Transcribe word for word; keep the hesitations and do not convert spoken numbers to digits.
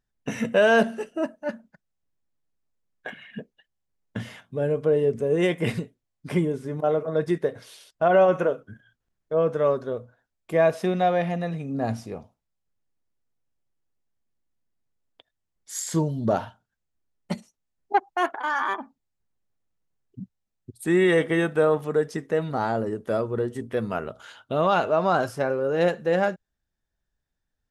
Bueno, pero yo te dije que, que yo soy malo con los chistes. Ahora otro, otro, otro. ¿Qué hace una vez en el gimnasio? Zumba. Sí, es que yo tengo puro chiste malo, yo tengo puro chiste malo. Vamos a, vamos a hacer algo. De- deja